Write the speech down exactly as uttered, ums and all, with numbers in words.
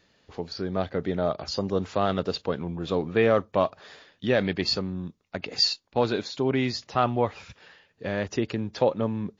Obviously, Maka being a, a Sunderland fan, a disappointing result there. But yeah, maybe some, I guess, positive stories. Tamworth uh, taking Tottenham